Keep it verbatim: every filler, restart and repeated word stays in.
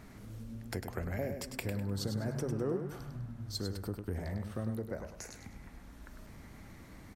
The grenade came with a metal loop, so it could be hung from the belt.